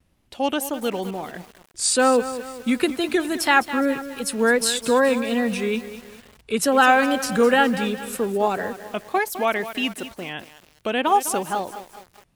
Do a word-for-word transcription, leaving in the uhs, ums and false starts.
told us a little more. So, you can think of the taproot, it's where it's storing energy. It's allowing it to go down deep for water. Of course water feeds a plant, but it also helps.